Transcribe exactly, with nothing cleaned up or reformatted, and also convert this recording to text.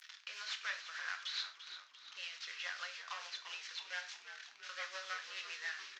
In the spring, perhaps, he answered gently, almost beneath his breath, for they will not need me then.